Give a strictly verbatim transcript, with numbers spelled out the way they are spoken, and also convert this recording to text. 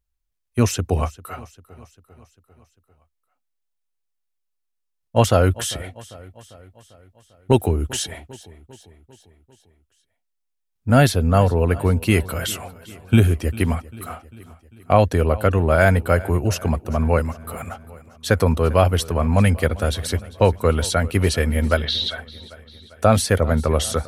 Jussi Puhakka. Osa yksi. Luku yksi. Naisen nauru oli kuin kiekaisu, lyhyt ja kimakka. Autiolla kadulla ääni kaikui uskomattoman voimakkaana. Se tuntui vahvistuvan moninkertaiseksi poukkoillessaan kiviseinien välissä. Tanssiravintolassa